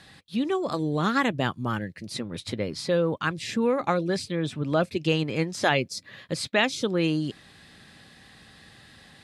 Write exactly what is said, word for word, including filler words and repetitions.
You know a lot about modern consumers today, so I'm sure our listeners would love to gain insights, especially